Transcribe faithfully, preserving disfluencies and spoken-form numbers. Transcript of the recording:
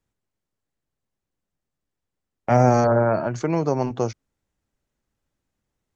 آه ألفين وتمنتاشر.